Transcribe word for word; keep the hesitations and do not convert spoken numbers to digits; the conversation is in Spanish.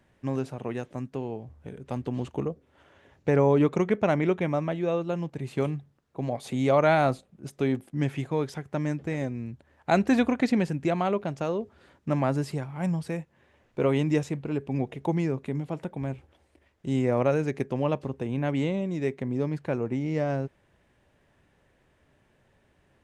no desarrolla tanto, eh, tanto músculo. Pero yo creo que para mí lo que más me ha ayudado es la nutrición. Como si ahora s- estoy, me fijo exactamente en... Antes yo creo que si me sentía mal o cansado, nada más decía, ay, no sé. Pero hoy en día siempre le pongo, ¿qué he comido? ¿Qué me falta comer? Y ahora desde que tomo la proteína bien y de que mido mis calorías.